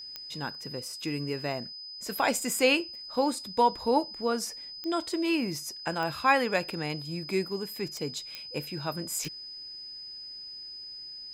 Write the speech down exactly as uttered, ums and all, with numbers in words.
activists during the event. Suffice to say, host Bob Hope was not amused, and I highly recommend you Google the footage if you haven't seen